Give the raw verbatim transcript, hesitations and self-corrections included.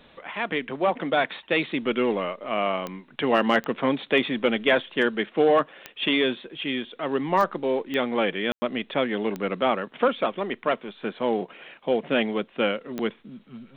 happy to welcome back Stacy Badula um, to our microphone. Stacy's been a guest here before. She is she's a remarkable young lady, and let me tell you a little bit about her. First off, let me preface this whole whole thing with uh, with